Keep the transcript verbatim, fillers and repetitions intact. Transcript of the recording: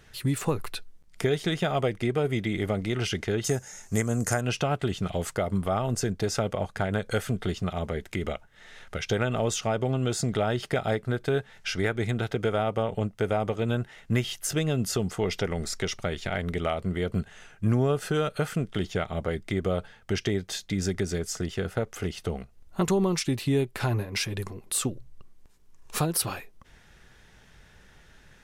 wie folgt. Kirchliche Arbeitgeber wie die evangelische Kirche nehmen keine staatlichen Aufgaben wahr und sind deshalb auch keine öffentlichen Arbeitgeber. Bei Stellenausschreibungen müssen gleich geeignete, schwerbehinderte Bewerber und Bewerberinnen nicht zwingend zum Vorstellungsgespräch eingeladen werden. Nur für öffentliche Arbeitgeber besteht diese gesetzliche Verpflichtung. Herrn Thormann steht hier keine Entschädigung zu. Fall zwei.